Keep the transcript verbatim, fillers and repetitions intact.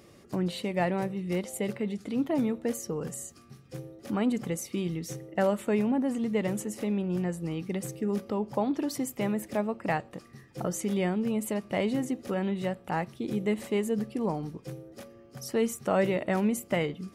onde chegaram a viver cerca de trinta mil pessoas. Mãe de três filhos, ela foi uma das lideranças femininas negras que lutou contra o sistema escravocrata, auxiliando em estratégias e planos de ataque e defesa do quilombo. Sua história é um mistério,